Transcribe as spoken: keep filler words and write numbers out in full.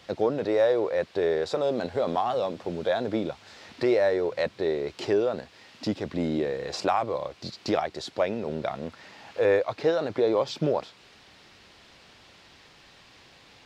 af grundene, det er jo, at øh, sådan noget, man hører meget om på moderne biler, det er jo, at øh, kæderne, de kan blive øh, slappe og direkte springe nogle gange. Øh, og kæderne bliver jo også smurt.